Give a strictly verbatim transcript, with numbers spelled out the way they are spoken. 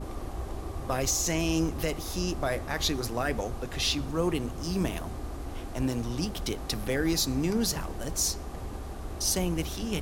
by saying that he, by actually it was libel, because she wrote an email and then leaked it to various news outlets saying that he had